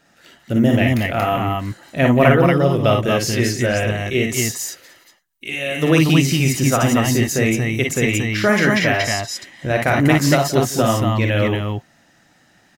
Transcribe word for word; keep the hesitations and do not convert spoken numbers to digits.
the Mimic. Um, and, and what I really love about this is that it's yeah, the way he's, he's designed this. It's a it's a treasure chest that got mixed up with some, you know,